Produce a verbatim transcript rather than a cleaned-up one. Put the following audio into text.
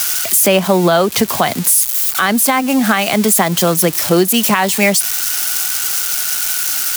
say hello to Quince. I'm snagging high-end essentials like cozy cashmere